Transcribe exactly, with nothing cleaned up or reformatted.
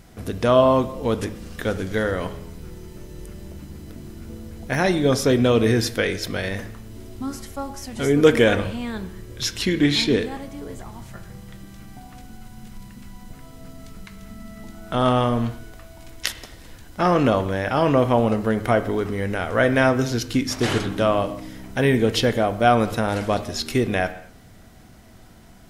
The dog or the or the girl? And how you gonna say no to his face, man? Most folks are just I mean, look at him. Hand. It's cute as shit. All you gotta do is offer. Um, I don't know, man. I don't know if I want to bring Piper with me or not. Right now, let's just keep stick with the dog. I need to go check out Valentine about this kidnapping.